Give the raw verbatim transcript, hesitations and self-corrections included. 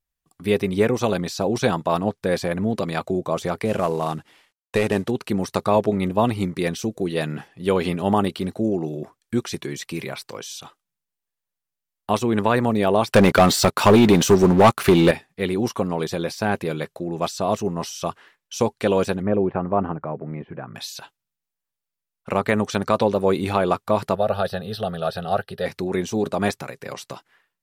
Vietin Jerusalemissa useampaan otteeseen muutamia kuukausia kerrallaan, tehden tutkimusta kaupungin vanhimpien sukujen, joihin omanikin kuuluu, yksityiskirjastoissa. Asuin vaimoni ja lasteni kanssa Khalidin suvun Wakfille, eli uskonnolliselle säätiölle kuuluvassa asunnossa, sokkeloisen meluisan vanhan kaupungin sydämessä. Rakennuksen katolta voi ihailla kahta varhaisen islamilaisen arkkitehtuurin suurta mestariteosta,